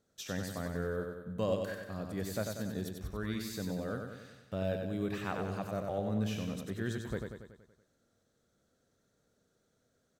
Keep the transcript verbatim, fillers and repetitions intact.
StrengthsFinder book. Uh, the assessment is pretty similar, but we would have we'll have that all in the show notes. But here's a quick